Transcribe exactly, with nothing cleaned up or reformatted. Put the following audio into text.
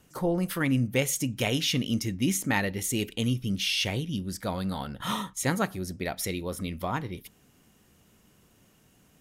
calling for an investigation into this matter to see if anything shady was going on. Sounds like he was a bit upset he wasn't invited. If